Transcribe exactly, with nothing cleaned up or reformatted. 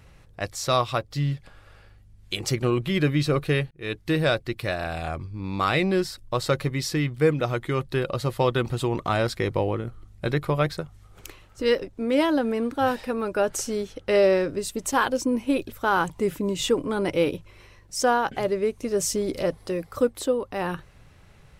at så har de en teknologi, der viser, okay, det her, det kan mines, og så kan vi se, hvem der har gjort det, og så får den person ejerskab over det. Er det korrekt, så? Så mere eller mindre kan man godt sige, øh, hvis vi tager det sådan helt fra definitionerne af, så er det vigtigt at sige, at øh, krypto er